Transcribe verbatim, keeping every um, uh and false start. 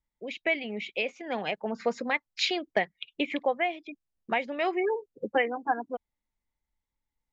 os pelinhos. Esse não, é como se fosse uma tinta e ficou verde. Mas no meu viu, eu falei, não tá natural.